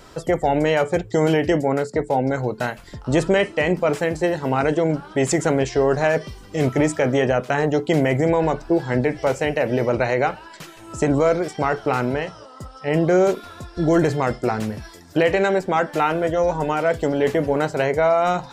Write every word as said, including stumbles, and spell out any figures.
के फॉर्म में या फिर क्यूमुलेटिव बोनस के फॉर्म में होता है, जिसमें टेन परसेंट से हमारा जो बेसिक सम एश्योर्ड है इंक्रीज़ कर दिया जाता है, जो कि maximum up two hundred percent available रहेगा सिल्वर स्मार्ट प्लान में एंड गोल्ड स्मार्ट प्लान में। प्लेटिनम स्मार्ट प्लान में जो हमारा क्यूमुलेटिव बोनस रहेगा